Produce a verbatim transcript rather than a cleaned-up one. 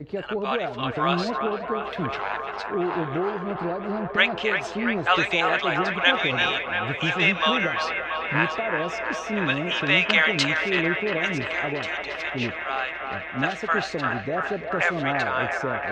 Que acordo é, não tem nenhum acordo que eu fiz. O, o Boulos, no outro lado, não tem acordinhos que o pessoal está dizendo que concorda. É difícil a gente mudar. Me parece que sim, né? Tem um componente eleitoral nisso. Agora, Felipe, nessa questão de déficit habitacional, etcétera,